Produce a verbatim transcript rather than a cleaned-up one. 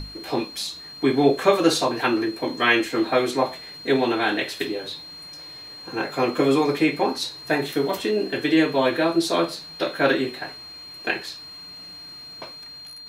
pumps. We will cover the solid handling pump range from Hoselock in one of our next videos. And that kind of covers all the key points. Thank you for watching a video by garden sites dot co dot U K. Thanks.